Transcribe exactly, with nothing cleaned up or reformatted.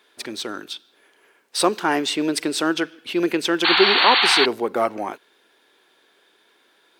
concerns. Sometimes humans concerns are, human concerns are completely opposite of what God wants.